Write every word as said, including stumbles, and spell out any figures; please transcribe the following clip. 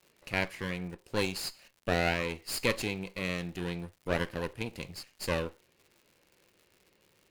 capturing the place by sketching and doing watercolor paintings. So